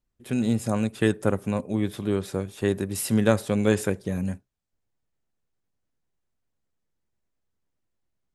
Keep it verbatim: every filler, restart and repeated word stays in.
bütün insanlık şey tarafına uyutuluyorsa, şeyde bir simülasyondaysak yani.